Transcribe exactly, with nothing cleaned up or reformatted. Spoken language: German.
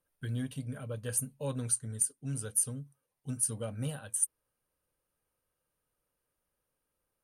benötigen aber dessen ordnungsgemäße Umsetzung und sogar mehr als